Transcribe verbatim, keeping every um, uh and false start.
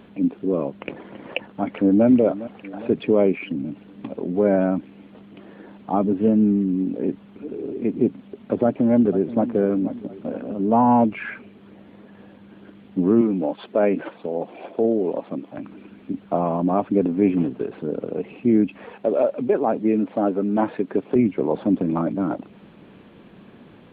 into the world. I can remember a situation where I was in, it, it, it, as I can remember it, it's like a, a large room or space or hall or something. Um, I often get a vision of this, a, a huge, a, a bit like the inside of a massive cathedral or something like that.